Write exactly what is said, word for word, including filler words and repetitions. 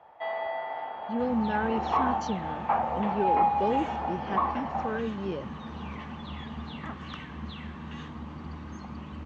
You'll marry Fatima and you'll both be happy for a year.